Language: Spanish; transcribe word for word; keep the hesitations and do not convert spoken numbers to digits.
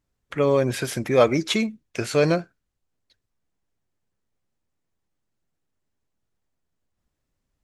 ejemplo, en ese sentido, Avicii, ¿te suena?